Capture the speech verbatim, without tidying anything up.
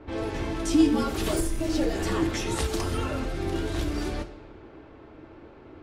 Team up for special attack.